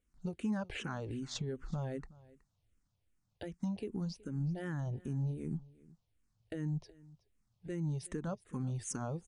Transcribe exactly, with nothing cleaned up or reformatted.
Looking up shyly, she replied, "I think it was the man in you. And then you stood up for me, so."